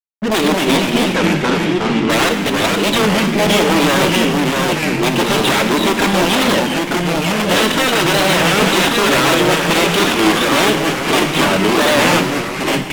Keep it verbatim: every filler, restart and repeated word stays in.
जादू से कम नहीं है। ऐसा लग रहा है जैसे राज में जादू है।